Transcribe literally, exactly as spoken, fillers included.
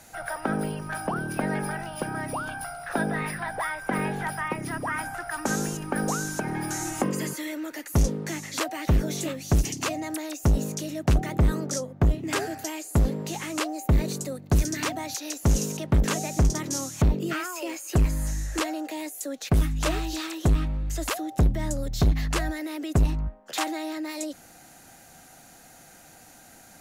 Suka mami, mami, jalan money, money. Хлопай, хлопай, сай, шопай, шопай. Сука mami, mami, jalan money. Сосу ему как сука, жопа крушусь. Ты на мои сиськи, люблю, когда он грубый. Нахуй твои суки, они не знают штуки. Мои большие сиськи подходят на порнуху. Yes, yes, yes, маленькая сучка. Я, я, я, сосу тебя лучше. Мама на беде, черная налить.